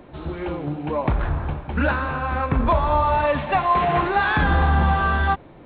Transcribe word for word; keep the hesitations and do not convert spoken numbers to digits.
We'll rock. Blind boys don't lie.